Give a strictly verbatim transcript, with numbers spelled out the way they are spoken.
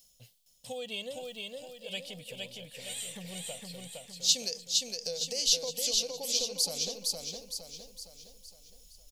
Poirier'in Poirier'in rakibi kim? Rakibi kim? Bunu tartışalım. Bunu tartışalım. Şimdi şimdi e, değişik opsiyonları konuşalım seninle.